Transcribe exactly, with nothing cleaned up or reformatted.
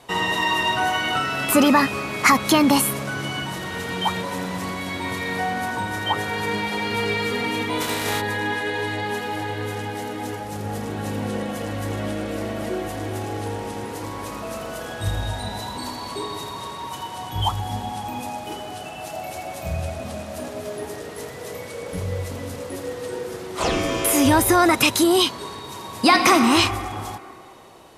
釣り場発見です。強そうな敵、厄介ね。